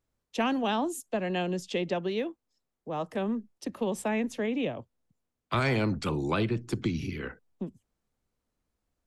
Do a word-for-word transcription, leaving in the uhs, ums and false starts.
John Wells, better known as J W, welcome to Cool Science Radio. I am delighted to be here.